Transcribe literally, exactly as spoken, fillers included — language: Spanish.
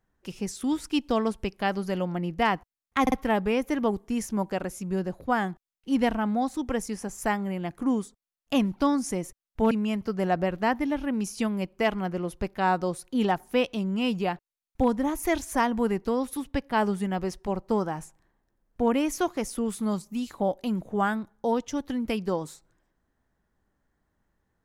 que Jesús quitó los pecados de la humanidad a través del bautismo que recibió de Juan y derramó su preciosa sangre en la cruz, entonces, por el conocimiento de la verdad de la remisión eterna de los pecados y la fe en ella, podrás ser salvo de todos tus pecados de una vez por todas. Por eso Jesús nos dijo en Juan ocho treinta y dos,